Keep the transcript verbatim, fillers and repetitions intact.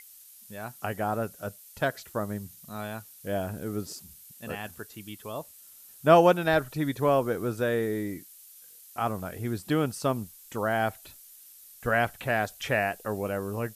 Yeah. I got a, a text from him. Oh, yeah? Yeah, it was... An uh, ad for T B twelve? No, it wasn't an ad for T B twelve. It was a... I don't know. He was doing some draft... draft cast chat or whatever. Like,